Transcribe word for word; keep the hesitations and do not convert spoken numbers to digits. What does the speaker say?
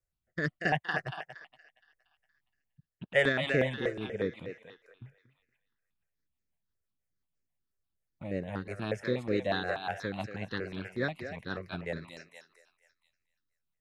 El agente secreto. Bueno, aunque sabes que voy a ir a hacer unas cositas de la universidad que se me quedaron pendientes.